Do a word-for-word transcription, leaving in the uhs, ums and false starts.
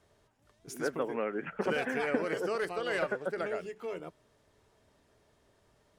Este Netta som har det. Det är tre år i står i står igen. Måste lägga.